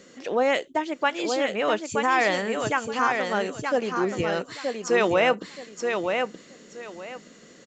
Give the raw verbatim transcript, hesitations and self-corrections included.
我也，但是关键是没有其他人像他这么特立独行，所以我也，所以我也，所以我也。